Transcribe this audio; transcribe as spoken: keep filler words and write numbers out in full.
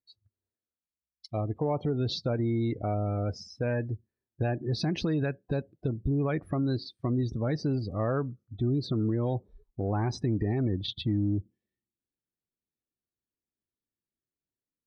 Uh, the co-author of this study uh, said that essentially that, that the blue light from this from these devices are doing some real lasting damage to